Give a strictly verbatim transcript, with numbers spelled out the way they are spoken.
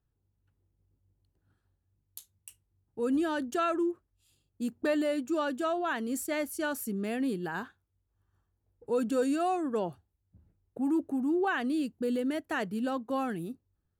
Òní Ọjọ́rú, ìpele ojú ọjọ́ wà ní Sẹ́líọ́sì mẹ́rìnlá, òjò yóò rọ̀, kùrukùru wà ní ìpele mẹ́tàdínlọ́gọ́rin.